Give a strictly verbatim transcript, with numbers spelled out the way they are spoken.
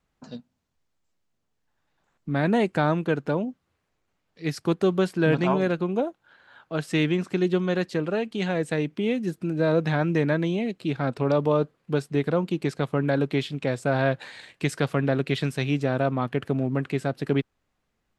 है। मैं ना एक काम करता हूँ, इसको तो बस लर्निंग में बताओ। रखूंगा। और सेविंग्स के लिए जो मेरा चल रहा है कि हाँ एस आई पी है, जितना ज़्यादा ध्यान देना नहीं है कि हाँ थोड़ा बहुत बस देख रहा हूँ कि किसका फंड एलोकेशन कैसा है, किसका फंड एलोकेशन सही जा रहा है मार्केट का मूवमेंट के हिसाब से। कभी